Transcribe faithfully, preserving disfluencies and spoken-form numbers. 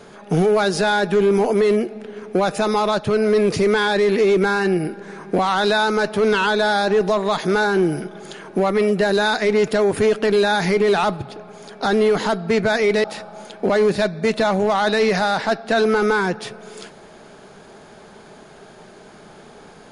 هو زاد المؤمن وثمرة من ثمار الإيمان وعلامة على رضا الرحمن، ومن دلائل توفيق الله للعبد أن يحبب إليه ويثبته عليها حتى الممات.